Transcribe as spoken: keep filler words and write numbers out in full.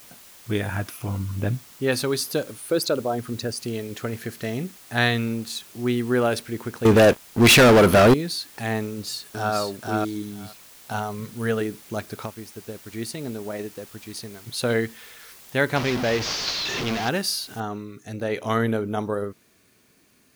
we had from them? Yeah, so we st- first started buying from Testy in twenty fifteen, and we realized pretty quickly that we share a lot of values, and uh, we um, really like the coffees that they're producing and the way that they're producing them. So they're a company based in Addis, um, and they own a number of